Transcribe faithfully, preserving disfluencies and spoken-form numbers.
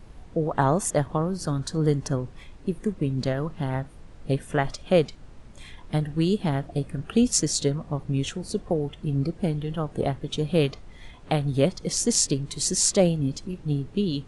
or else a horizontal lintel if the window have a flat head. And we have a complete system of mutual support independent of the aperture head, and yet assisting to sustain it if need be